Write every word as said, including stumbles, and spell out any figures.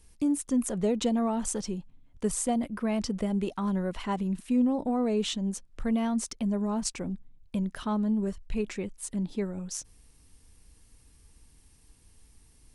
instance of their generosity, the Senate granted them the honor of having funeral orations pronounced in the rostrum, in common with patriots and heroes.